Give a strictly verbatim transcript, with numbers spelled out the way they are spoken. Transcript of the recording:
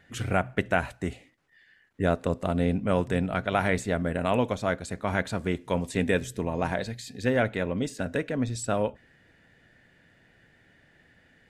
yksi räppitähti. Ja tota, niin me oltiin aika läheisiä meidän alokasaika se kahdeksan viikkoa, mutta siinä tietysti tullaan läheiseksi. Sen jälkeen ei ollut missään tekemisissä.